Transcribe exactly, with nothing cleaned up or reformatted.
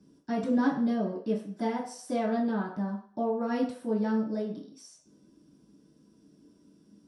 I do not know if that's serenata or right for young ladies.